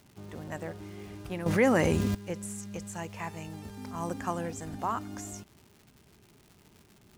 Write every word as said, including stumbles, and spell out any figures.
to another. You know, really, it's it's like having all the colors in the box.